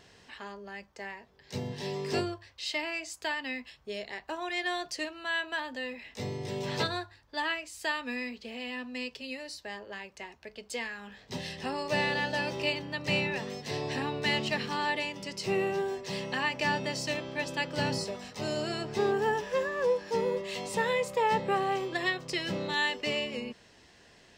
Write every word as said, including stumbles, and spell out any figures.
I like that. Cool shade stunner, yeah, I own it all to my mother. Huh, like summer, yeah, I'm making you sweat like that. Break it down. Oh, when I look in the mirror, I melt your heart into two. I got the superstar glow, so ooh, ooh, ooh, ooh. Side step right, left to my beat.